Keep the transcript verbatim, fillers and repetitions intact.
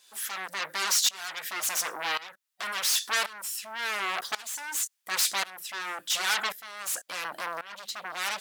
from their base geographies, as it were, and they're spreading through places, they're spreading through geographies and, and longitude and latitude.